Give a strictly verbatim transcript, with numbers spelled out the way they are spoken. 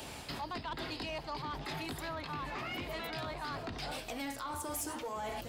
Oh my god, the D J is so hot. He's really hot. He's really hot. And there's also Suboy.